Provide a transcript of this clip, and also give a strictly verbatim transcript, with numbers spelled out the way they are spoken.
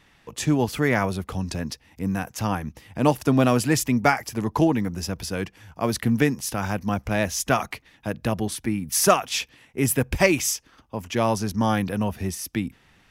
two or three hours of content in that time. And often when I was listening back to the recording of this episode, I was convinced I had my player stuck at double speed. Such is the pace of Giles's mind and of his speech.